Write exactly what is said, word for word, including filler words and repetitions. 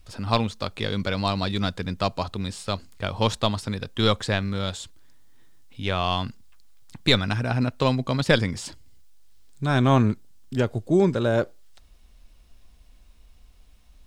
sen halunsa takia ympäri maailmaa Unitedin tapahtumissa, käy hostaamassa niitä työkseen myös, ja pian me nähdään hänet toivon mukaan myös Helsingissä. Näin on, ja kun kuuntelee